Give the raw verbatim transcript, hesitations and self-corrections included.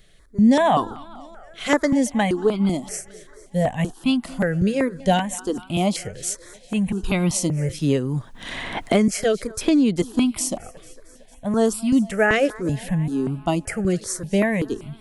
No, heaven is my witness that I think her mere dust and ashes in comparison with you, and shall continue to think so, unless you drive me from you by too much severity.